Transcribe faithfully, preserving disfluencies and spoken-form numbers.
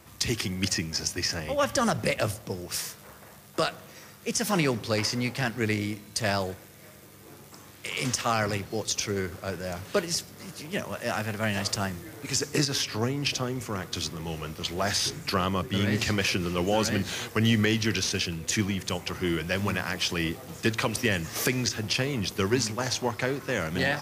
taking meetings, as they say? Oh, I've done a bit of both. But it's a funny old place, and you can't really tell entirely what's true out there. But it's, you know, I've had a very nice time. Because it is a strange time for actors at the moment. There's less drama being commissioned than there was. There I mean, when you made your decision to leave Doctor Who, and then when it actually did come to the end, things had changed. There is less work out there. I mean, yeah.